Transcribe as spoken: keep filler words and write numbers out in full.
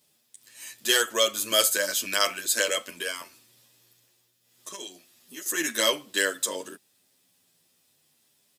Derek rubbed his mustache and nodded his head up and down. Cool. You're free to go, Derek told her.